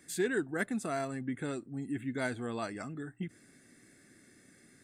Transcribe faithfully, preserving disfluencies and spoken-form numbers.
considered reconciling because we, if you guys were a lot younger, he